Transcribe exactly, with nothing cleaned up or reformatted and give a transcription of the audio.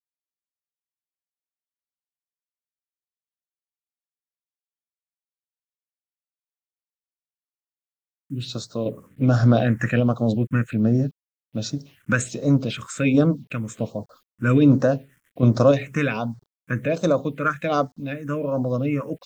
بص يا اسطى، مهما انت كلامك مظبوط مية في المية، ماشي. بس انت شخصيا كمصطفى، لو انت كنت رايح تلعب، انت يا اخي لو كنت رايح تلعب نهائي دوره رمضانيه،